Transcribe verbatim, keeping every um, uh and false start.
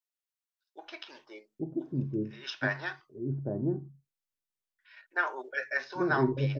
O que é quinto? O que é quinto? Espanha? Espanha? Não, a sua não, P.